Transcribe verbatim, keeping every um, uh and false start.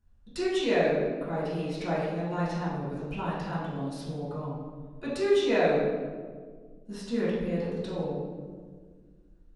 "Bertuccio!" cried he, striking a light hammer with a pliant handle on a small gong. "Bertuccio!" The steward appeared at the door.